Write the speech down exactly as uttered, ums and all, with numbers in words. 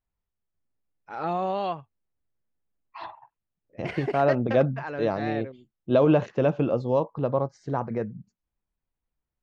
اه. يا اخي فعلا بجد انا مش يعني، عارف. لولا اختلاف الاذواق لبارت السلع بجد.